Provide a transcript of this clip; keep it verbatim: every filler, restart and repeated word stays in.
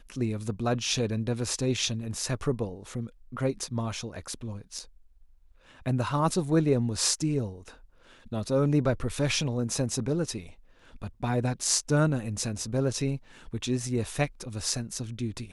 of the bloodshed and devastation inseparable from great martial exploits. And the heart of William was steeled, not only by professional insensibility, but by that sterner insensibility which is the effect of a sense of duty.